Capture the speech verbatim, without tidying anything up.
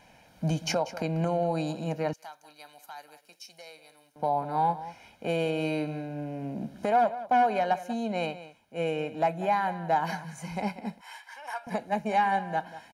di ciò che noi in realtà vogliamo fare, perché ci deviano un po', no? E, però poi alla fine eh, la ghianda, la ghianda